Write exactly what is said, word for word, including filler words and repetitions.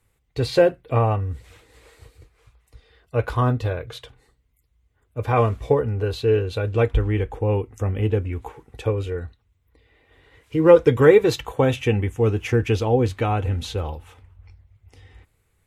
to set um, a context of how important this is, I'd like to read a quote from A W Tozer. He wrote, "The gravest question before the church is always God himself.